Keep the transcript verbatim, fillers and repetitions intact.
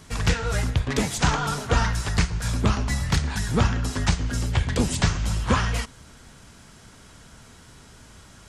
Don't stop, rock, rock, rock. Don't stop.